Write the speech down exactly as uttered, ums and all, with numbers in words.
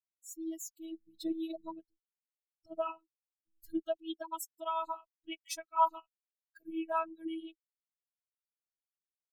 C S के विजयी अभवत्। तदा धृतपीतवस्त्राः प्रेक्षकाः क्रीडाङ्गणे